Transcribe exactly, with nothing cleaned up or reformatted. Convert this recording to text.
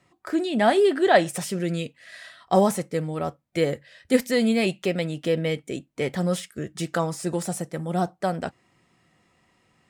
国ないぐらい久しぶりに会わせてもらって、で、普通にね、いっけんめ、にけんめって言って楽しく時間を過ごさせてもらったんだ。